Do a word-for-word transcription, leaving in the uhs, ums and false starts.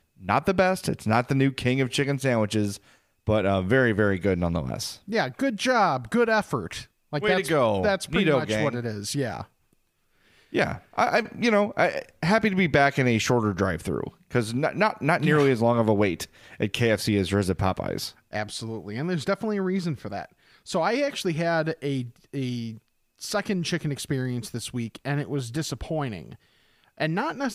Not the best. It's not the new king of chicken sandwiches, but uh, very, very good nonetheless. Yeah, good job. Good effort. Like, Way that's, to go. That's pretty Neato much gang. What it is. Yeah. Yeah. I, I you know, I happy to be back in a shorter drive-through because not, not, not nearly yeah. as long of a wait at K F C as there is at Popeyes. Absolutely. And there's definitely a reason for that. So I actually had a a second chicken experience this week, and it was disappointing. And not ne-